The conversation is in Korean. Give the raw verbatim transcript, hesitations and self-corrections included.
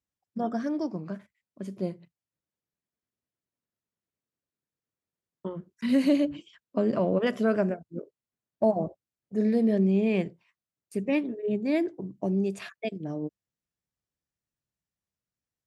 언어가 한국어인가? 어쨌든 어. 원 어 원래 들어가면 뭐 어 누르면은 이제 맨 위에는 언 언니 자막 나오